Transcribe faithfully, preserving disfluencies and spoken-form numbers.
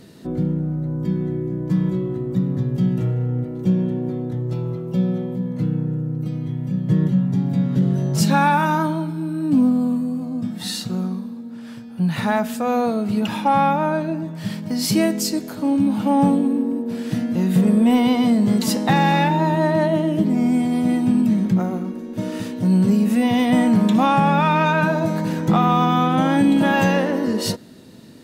Time moves slow when half of your heart is yet to come home. Every minute's adding up and leaving a mark on